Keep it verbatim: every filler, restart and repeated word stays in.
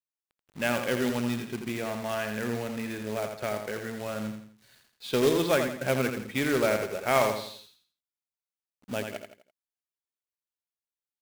Now everyone needed to be online. Everyone needed a laptop. Everyone. So it was like having a computer lab at the house. Like,